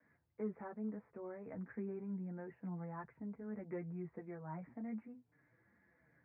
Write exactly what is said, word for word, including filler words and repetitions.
Is having the story and creating the emotional reaction to it a good use of your life energy?